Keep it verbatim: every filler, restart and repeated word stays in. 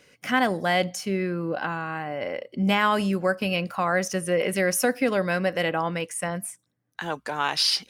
kind of led to uh, now you working in cars? Does it, is there a circular moment that it all makes sense? Oh gosh.